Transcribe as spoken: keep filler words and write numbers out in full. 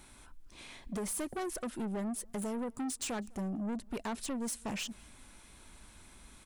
The sequence of events as I reconstruct them would be after this fashion.